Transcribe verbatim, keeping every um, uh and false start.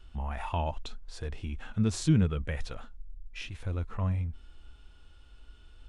"My heart," said he, "and the sooner the better." She fell a-crying.